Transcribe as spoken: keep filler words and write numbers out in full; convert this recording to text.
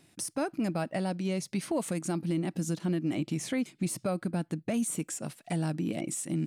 spoken about L R B As before. For example, in episode one hundred eighty-three, we spoke about the basics of L R B As in